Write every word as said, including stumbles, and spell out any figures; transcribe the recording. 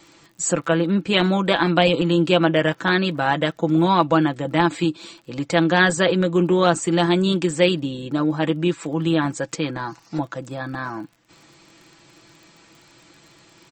Serikali mpya ya muda ambayo iliingia madarakani baada ya kumng'oa bwana Gaddafi ilitangaza imegundua silaha nyingi zaidi na uharibifu ulianza tena mwaka jana.